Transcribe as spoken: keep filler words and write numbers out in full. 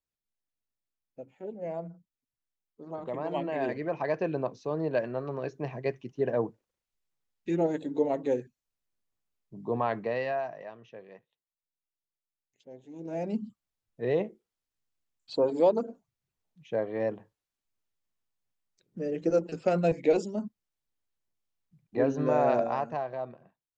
طب حلو يا عم. ايه رايك الجمعه وكمان الجايه؟ اجيب الحاجات اللي ناقصاني لان انا ناقصني حاجات كتير قوي. ايه رايك الجمعه الجايه؟ الجمعه الجايه يا عم شغال. شغاله يعني؟ ايه؟ شغاله. شغاله. يعني كده اتفقنا الجزمه وال جزمه هاتها غامقه.